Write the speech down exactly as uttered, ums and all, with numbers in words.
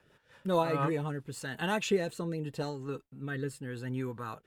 No, I agree one hundred percent. And actually, I have something to tell the, my listeners and you about.